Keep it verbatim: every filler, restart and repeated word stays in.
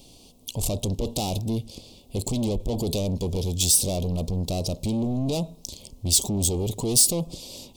ho fatto un po' tardi e quindi ho poco tempo per registrare una puntata più lunga, mi scuso per questo,